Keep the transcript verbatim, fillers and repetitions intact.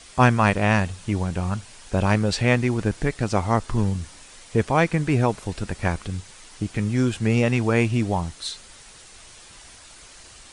I might add," he went on, "that I'm as handy with a pick as a harpoon. If I can be helpful to the captain, he can use me any way he wants."